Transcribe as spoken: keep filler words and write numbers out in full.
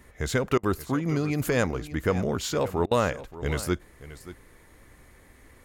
has helped over three million families become more self-reliant and is the